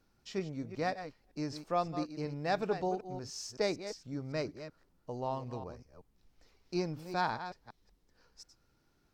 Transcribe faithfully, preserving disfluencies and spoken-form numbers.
you get is from the inevitable mistakes you make along the way. In fact,